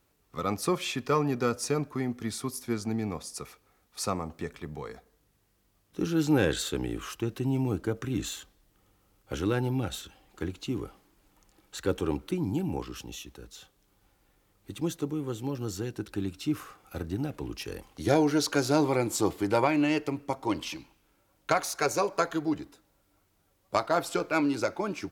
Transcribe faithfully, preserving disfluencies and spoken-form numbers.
Воронцов считал недооценку им присутствия знаменосцев в самом пекле боя. Ты же знаешь, Самиев, что это не мой каприз, а желание массы, коллектива, с которым ты не можешь не считаться. Ведь мы с тобой, возможно, за этот коллектив ордена получаем. Я уже сказал, Воронцов, и давай на этом покончим. Как сказал, так и будет. Пока все там не закончу,